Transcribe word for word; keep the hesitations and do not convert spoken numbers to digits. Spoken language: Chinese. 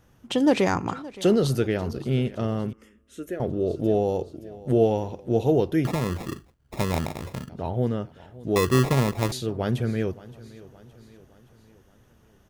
真的这样吗？真的是这个样子。因嗯、呃、是这样，我我我我和我对象一起碰到矛盾，然后呢，我对象呢他是完全没有